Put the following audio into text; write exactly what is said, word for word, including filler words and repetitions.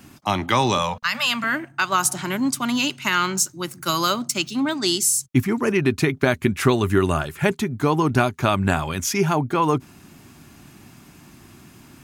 on Golo. I'm Amber. I've lost one hundred twenty-eight pounds with Golo Taking Release. If you're ready to take back control of your life, head to Golo dot com now and see how Golo